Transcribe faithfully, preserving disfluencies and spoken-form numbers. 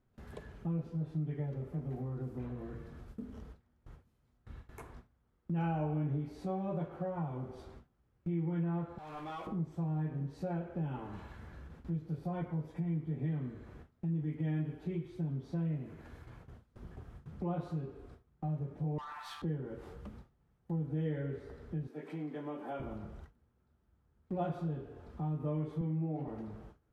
Let us listen together for the word of the Lord. Now when he saw the crowds, he went up on a mountainside and sat down. His disciples came to him, and he began to teach them, saying, Blessed are the poor in spirit, for theirs is the kingdom of heaven. Blessed are those who mourn,